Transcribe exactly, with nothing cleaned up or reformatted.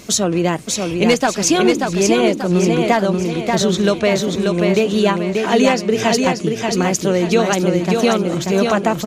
A olvidar. En esta ocasión, en esta ocasión viene con un invitado, Jesús López, Jesús López de Guía, alias Brihastati, maestro de yoga y meditación, osteópata.